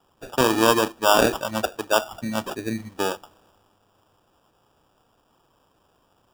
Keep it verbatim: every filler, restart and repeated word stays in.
for a world of light and of production of the hidden book.